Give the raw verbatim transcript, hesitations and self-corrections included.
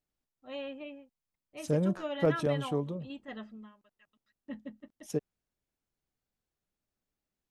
E, he- neyse, Senin çok kaç öğrenen ben yanlış oldum. oldu? İyi tarafından bakalım.